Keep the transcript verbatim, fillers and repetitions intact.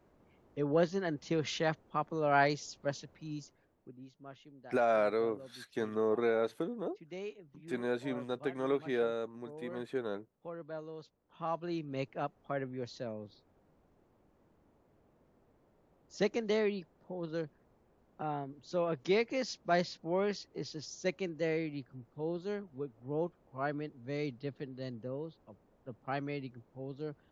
It wasn't until chef popularized recipes with these mushrooms that Claro, es que no re áspero, ¿no? Today, tiene así una tecnología multidimensional. Portobellos probably make up part of your cells. Secondary decomposer. Um, so Agaricus bisporus is a secondary decomposer with growth requirement very different than those of the primary decomposer